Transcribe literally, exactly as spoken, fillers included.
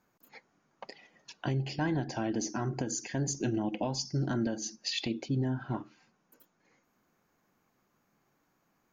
Ein kleiner Teil des Amtes grenzt im Nordosten an das Stettiner Haff.